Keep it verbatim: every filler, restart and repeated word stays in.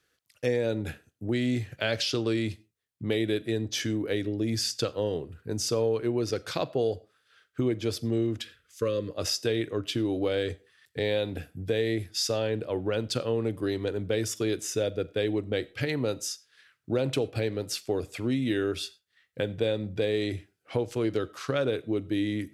And we actually made it into a lease to own. And so it was a couple who had just moved from a state or two away, and they signed a rent to own agreement. And basically it said that they would make payments, rental payments for three years. And then they, hopefully their credit would be